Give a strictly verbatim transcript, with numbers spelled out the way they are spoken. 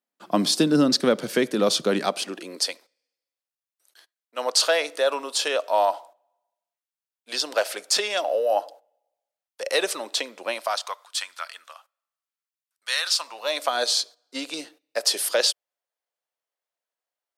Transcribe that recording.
Omstændighederne skal være perfekte, eller også så gør de absolut ingenting. Nummer tre, det er du nødt til at ligesom reflektere over, hvad er det for nogle ting, du rent faktisk godt kunne tænke dig at ændre? Hvad er det, som du rent faktisk ikke er tilfreds med?